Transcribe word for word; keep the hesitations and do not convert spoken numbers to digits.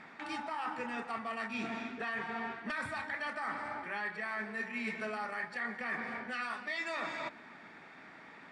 kita kena tambah lagi. Dan masa akan datang, kerajaan negeri telah rancangkan nak bina